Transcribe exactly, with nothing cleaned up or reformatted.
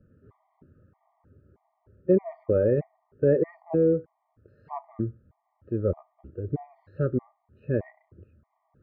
In this way, there is no sudden development, there's no sudden change.